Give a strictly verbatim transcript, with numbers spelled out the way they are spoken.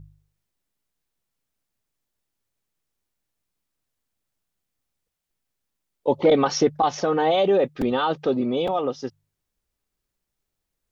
Ok, ma se passa un aereo è più in alto di me o allo stesso?